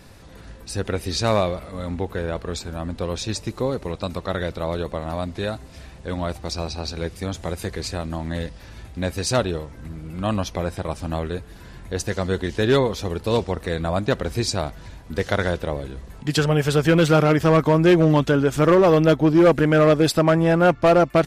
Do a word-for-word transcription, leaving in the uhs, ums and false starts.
Se precisaba un buque de aprovisionamento logístico e, polo tanto, carga de traballo para Navantia, e unha vez pasadas as eleccións parece que xa non é necesario. Non nos parece razonable este cambio de criterio, sobre todo porque Navantia precisa de carga de trabajo. Dichas manifestaciones las realizaba Conde en un hotel de Ferrol, a donde acudió a primera hora de esta mañana para participar